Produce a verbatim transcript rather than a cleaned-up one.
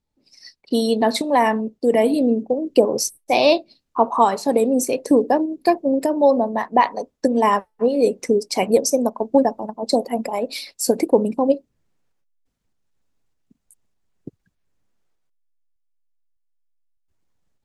Thì nói chung là từ đấy thì mình cũng kiểu sẽ học hỏi, sau đấy mình sẽ thử các các các môn mà bạn bạn đã từng làm ấy, để thử trải nghiệm xem nó có vui và nó có trở thành cái sở thích của mình không ấy.